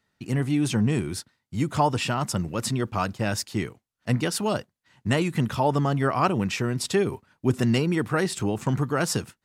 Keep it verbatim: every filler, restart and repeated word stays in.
Interviews or news, you call the shots on what's in your podcast queue. And guess what? Now you can call them on your auto insurance too with the Name Your Price tool from Progressive.